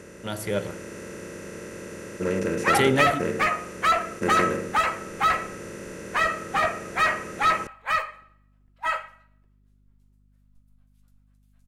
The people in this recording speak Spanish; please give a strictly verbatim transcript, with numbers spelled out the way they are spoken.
Una sierra. Muy interesante. Che, Naki. Sí. Decime.